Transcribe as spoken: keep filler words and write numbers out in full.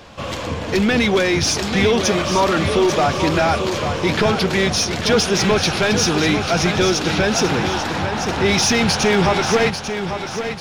in many ways the ultimate modern fullback in that he contributes just as much offensively as he does defensively. He seems to have a great